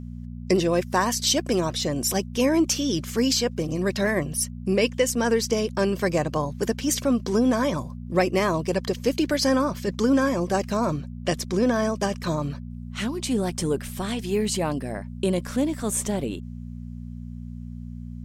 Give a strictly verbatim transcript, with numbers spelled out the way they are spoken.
Enjoy fast shipping options like guaranteed free shipping and returns. Make this Mother's Day unforgettable with a piece from Blue Nile. Right now, get up to fifty percent off at Blue Nile dot com. That's Blue Nile dot com. How would you like to look five years younger? In a clinical study,